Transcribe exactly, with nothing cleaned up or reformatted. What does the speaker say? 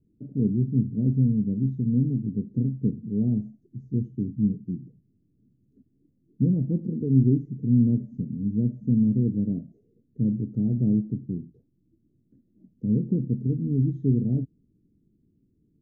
takva odlučnost građana da više ne mogu da trpe vlast i sve što uz nju ide. Nema potrebe ni za ishitrenim akcijama, ni za akcijama reda rad, kao blokada autoputa. Daleko je potrebnije više uraditi